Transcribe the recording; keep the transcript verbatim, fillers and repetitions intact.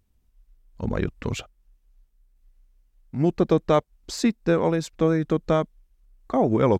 oma juttuunsa. Mutta tota, sitten olisi toi tota, kauhuelokuva.